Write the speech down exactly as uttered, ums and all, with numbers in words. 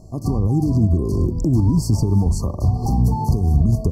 A tu al aire libre, Ulises Hermosa te invita.